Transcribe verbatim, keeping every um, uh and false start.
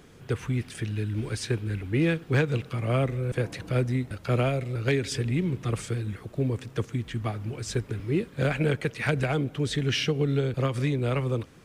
تفويت في المؤسسات المعلومية، وهذا القرار في اعتقادي قرار غير سليم من طرف الحكومة في التفويت في بعض المؤسسات المعلومية. احنا كاتحاد عام تونسي للشغل رافضين رفضا